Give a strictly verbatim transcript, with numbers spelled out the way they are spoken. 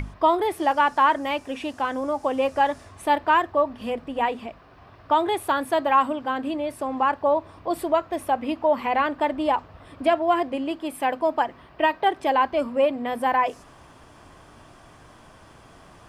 कांग्रेस लगातार नए कृषि कानूनों को लेकर सरकार को घेरती आई है। कांग्रेस सांसद राहुल गांधी ने सोमवार को उस वक्त सभी को हैरान कर दिया जब वह दिल्ली की सड़कों पर ट्रैक्टर चलाते हुए नजर आए।